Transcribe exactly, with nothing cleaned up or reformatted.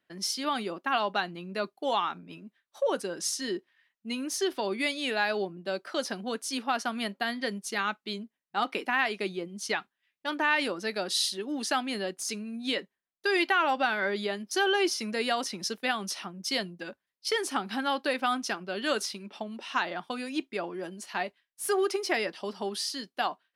很希望有大老板您的挂名，或者是您是否愿意来我们的课程或计划上面担任嘉宾，然后给大家一个演讲，让大家有这个实务上面的经验。对于大老板而言，这类型的邀请是非常常见的。现场看到对方讲的热情澎湃，然后又一表人才，似乎听起来也头头是道，